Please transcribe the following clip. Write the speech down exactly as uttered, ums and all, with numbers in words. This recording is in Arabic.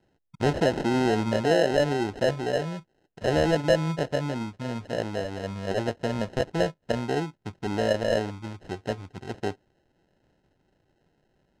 مثل الملاء له سهلا لا لا لا انت فن هذا فن سهلة فن بسم الله لا فتحة الأسد